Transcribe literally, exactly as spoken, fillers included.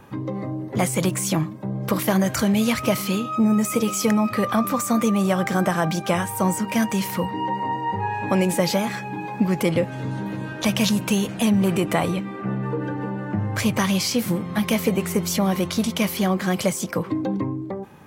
La sélection. Pour faire notre meilleur café, nous ne sélectionnons que un pour cent des meilleurs grains d'Arabica sans aucun défaut. On exagère? Goûtez-le. La qualité aime les détails. Préparez chez vous un café d'exception avec Illy Café en grains classico.